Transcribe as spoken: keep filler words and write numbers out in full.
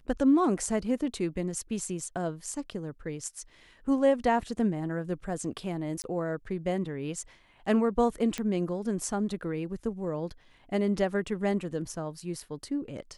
But the monks had hitherto been a species of secular priests, who lived after the manner of the present canons or prebendaries, and were both intermingled in some degree with the world, and endeavored to render themselves useful to it.